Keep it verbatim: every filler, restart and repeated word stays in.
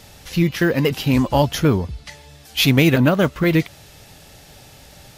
future, and it came all true. She made another prediction.